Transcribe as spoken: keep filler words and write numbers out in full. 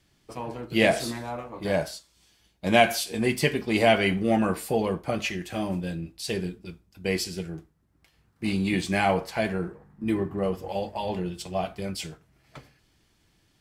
That's all the yes. pieces are made out of? Okay. Yes. And that's and they typically have a warmer, fuller, punchier tone than, say, the, the, the basses that are being used now with tighter, newer growth alder that's a lot denser.